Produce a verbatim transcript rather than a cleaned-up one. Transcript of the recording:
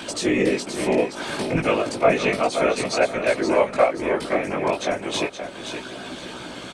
It's two years before in the build-up to Beijing. I was thirty-second every World Cup, European and World Championship.